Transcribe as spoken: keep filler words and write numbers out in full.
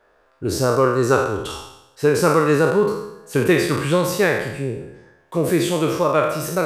le symbole des apôtres. C'est le symbole des apôtres, c'est le texte le plus ancien qui est une confession de foi baptismale